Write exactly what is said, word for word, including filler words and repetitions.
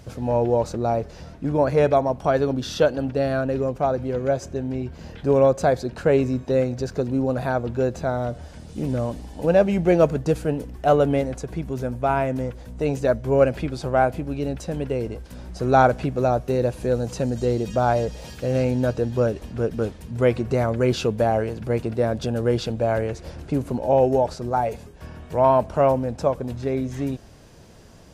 from all walks of life. You're gonna hear about my parties, they're gonna be shutting them down, they're gonna probably be arresting me, doing all types of crazy things just because we wanna have a good time. You know, whenever you bring up a different element into people's environment, things that broaden people's horizon, people get intimidated. There's a lot of people out there that feel intimidated by it. It ain't nothing but, but, but breaking down racial barriers, breaking down generation barriers, people from all walks of life. Ron Perlman talking to Jay-Z.